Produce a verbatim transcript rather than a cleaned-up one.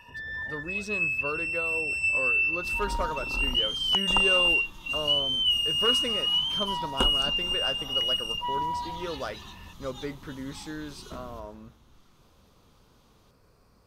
the reason Vertigo, or let's first talk about Studio. Studio, um, the first thing that comes to mind when I think of it, I think of it like a recording studio, like, you know, big producers, um,